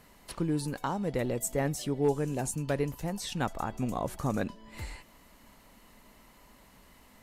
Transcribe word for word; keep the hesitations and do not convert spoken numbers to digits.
Die muskulösen Arme der Let's Dance-Jurorin lassen bei den Fans Schnappatmung aufkommen.